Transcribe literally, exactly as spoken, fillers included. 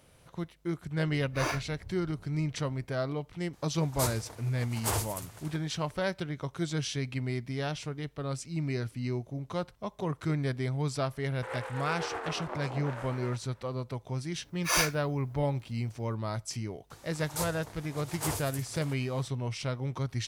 hogy ők nem érdekesek, tőlük nincs amit ellopni, azonban ez nem így van. Ugyanis ha feltörik a közösségi médiás, vagy éppen az e-mail fiókunkat, akkor könnyedén hozzáférhetnek más, esetleg jobban őrzött adatokhoz is, mint például banki információk. Ezek mellett pedig a digitális személyi azonosságunkat is